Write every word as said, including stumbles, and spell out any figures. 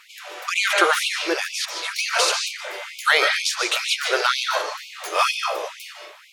But after a few minutes, you notice a brain is leaking through the night. Uh-oh.